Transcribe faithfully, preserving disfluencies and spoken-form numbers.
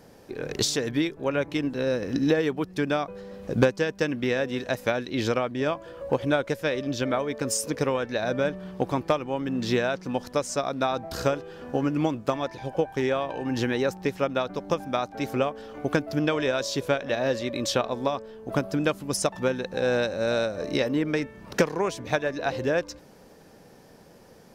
الشعبي، ولكن لا يبتنا بتاتا بهذه الافعال الاجراميه، وحنا كفاعلين جمعوي كنستنكروا هذا العمل وكنطالبوا من الجهات المختصه انها تدخل، ومن المنظمات الحقوقيه ومن جمعيات الطفله انها توقف مع الطفله، وكنتمناو لها الشفاء العاجل ان شاء الله، وكنتمناو في المستقبل يعني ما يتكرروش بحال هذه الاحداث.